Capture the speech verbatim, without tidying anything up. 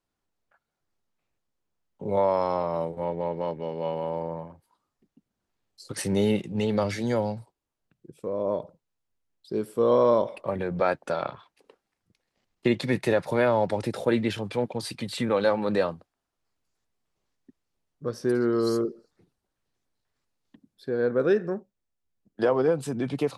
Waouh, waouh, waouh, waouh, waouh, waouh, waouh. Je crois que c'est Ney- Neymar Junior, hein. C'est fort. C'est fort. Oh, le bâtard. Quelle équipe était la première à remporter trois Ligues des Champions consécutives dans l'ère moderne? Bah, c'est le. C'est Real Madrid, non? L'ère moderne, c'est depuis